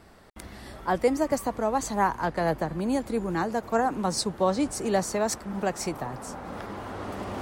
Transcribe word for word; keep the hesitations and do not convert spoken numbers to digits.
El temps d'aquesta prova serà el que determini el tribunal d'acord amb els supòsits i les seves complexitats.